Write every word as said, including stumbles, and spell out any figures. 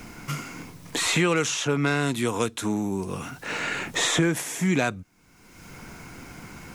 Sur le chemin du retour, ce fut la